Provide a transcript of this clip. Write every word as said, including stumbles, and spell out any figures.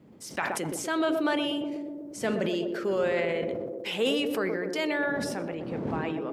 expected sum of money. Somebody could pay for your dinner. Somebody could buy you a